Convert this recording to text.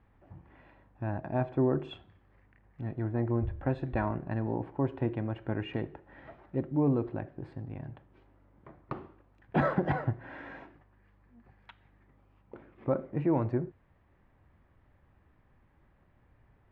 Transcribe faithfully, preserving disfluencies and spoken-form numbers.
Uh, afterwards, uh, you're then going to press it down, and it will of course take a much better shape. It will look like this in the end. But if you want to,